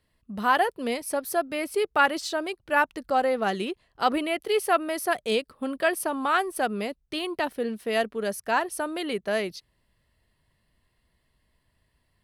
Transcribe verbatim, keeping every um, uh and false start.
भारतमे सबसँ बेसी पारिश्रमिक प्राप्त करय वाली अभिनेत्रीसबमे सँ एक हुनकर सम्मानसबमे तीनटा फिल्मफेयर पुरस्कार सम्मिलित अछि।